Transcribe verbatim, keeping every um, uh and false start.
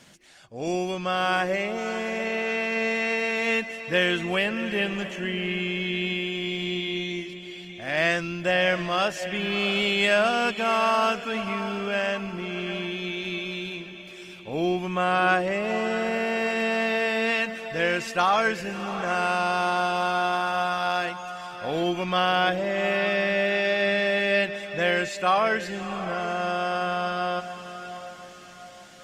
Over my head there's wind in the trees, and there must be a God for you and me. Over my head there's stars in the night. Over my head there's stars in the night.